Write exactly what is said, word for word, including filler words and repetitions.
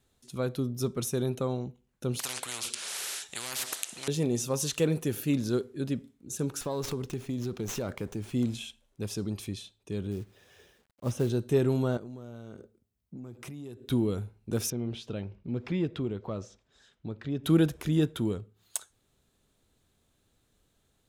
isto vai tudo desaparecer, então estamos tranquilos. Eu acho que, imaginem, se vocês querem ter filhos, eu, eu tipo, sempre que se fala sobre ter filhos, eu penso, ah, quer ter filhos, deve ser muito fixe. Ter, ou seja, ter uma, uma, uma criatura, deve ser mesmo estranho. Uma criatura, quase. Uma criatura de criatura.